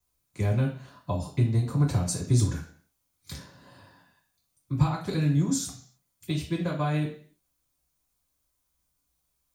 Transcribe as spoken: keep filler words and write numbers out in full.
Gerne auch in den Kommentaren zur Episode. Ein paar aktuelle News. Ich bin dabei,